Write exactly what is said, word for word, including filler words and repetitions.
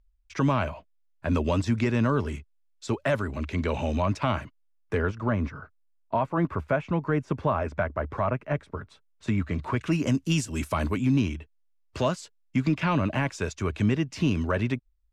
extra mile, and the ones who get in early so everyone can go home on time. There's Grainger, offering professional-grade supplies backed by product experts so you can quickly and easily find what you need. Plus, you can count on access to a committed team ready to